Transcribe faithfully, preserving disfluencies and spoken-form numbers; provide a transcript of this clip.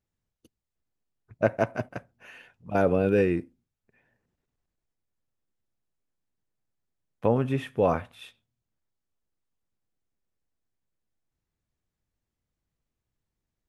Vai, manda aí. Pão de esporte.